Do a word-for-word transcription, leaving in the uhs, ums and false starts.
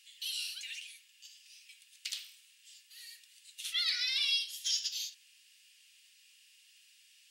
Do it again.